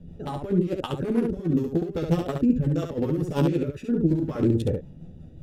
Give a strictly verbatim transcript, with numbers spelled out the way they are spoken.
આપણને આક્રમણખોર લોકો તથા અતિ ઠંડા પવનો સામે રક્ષણ પૂરું પાડ્યું છે.